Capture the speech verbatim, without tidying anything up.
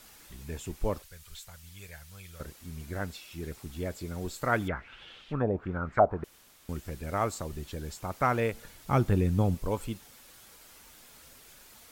de suport pentru stabilirea noilor imigranți și refugiați în Australia, unele finanțate de guvernul federal sau de cele statale, altele non-profit,